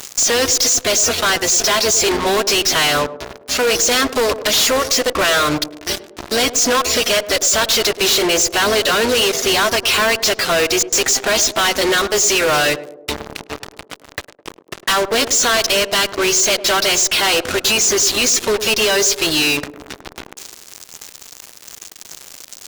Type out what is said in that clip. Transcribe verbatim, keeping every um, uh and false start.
serves to specify the status in more detail. For example, a short to the ground. Let's not forget that such a division is valid only if the other character code is expressed by the number zero. Our website airbag reset dot S K produces useful videos for you.